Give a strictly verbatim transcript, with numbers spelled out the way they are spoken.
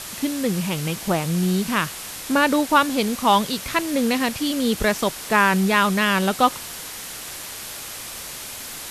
ขึ้นหนึ่งแห่งในแขวงนี้ค่ะมาดูความเห็นของอีกท่านหนึ่งนะคะที่มีประสบการณ์ยาวนานแล้วก็